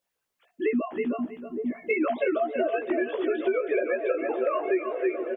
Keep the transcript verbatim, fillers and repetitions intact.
Les morts, les morts, et non seulement cela, c'est une structure que la personne est sortie.